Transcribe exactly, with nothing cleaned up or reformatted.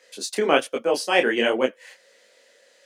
is too much. But Bill Snyder, you know, when